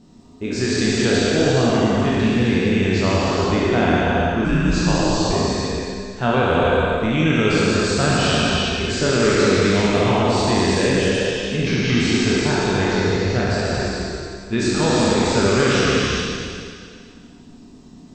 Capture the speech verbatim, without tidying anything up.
existing just four hundred fifty million years after the Big Bang within this hot sphere. However, the universe's expansion, accelerating beyond the hot sphere's edge, introduces a captivating intensity. This cosmic acceleration